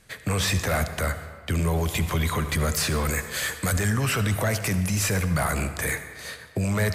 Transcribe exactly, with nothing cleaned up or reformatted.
Non si tratta di un nuovo tipo di coltivazione, ma dell'uso di qualche diserbante, un metodo